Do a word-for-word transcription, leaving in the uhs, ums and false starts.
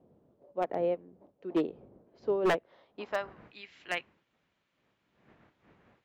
what I am today. So like if I if like